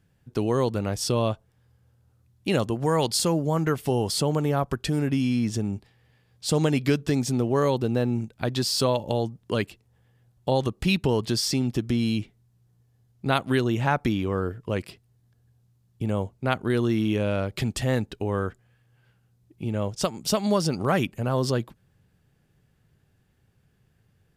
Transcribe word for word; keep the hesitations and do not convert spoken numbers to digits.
the world and I saw, you know, the world so wonderful, so many opportunities and so many good things in the world. And then I just saw all, like, all the people just seemed to be not really happy or, like, you know, not really uh, content or, you know, something, something wasn't right. And I was like,